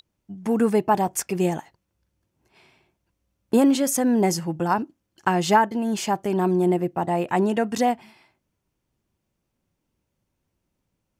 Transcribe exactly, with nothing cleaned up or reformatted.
budu vypadat skvěle. Jenže jsem nezhubla a žádný šaty na mě nevypadají ani dobře,